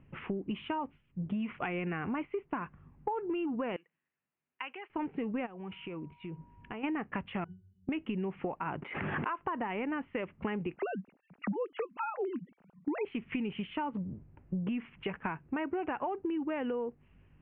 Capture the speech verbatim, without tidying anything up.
Fool, he shouts, give Ayana. My sister, hold me well. I get something where I won't share with you. Ayana catch up, make it no for hard. After that, Ayana self climbed the. When she finished, she shouts, give Jaka. My brother, hold me well, oh.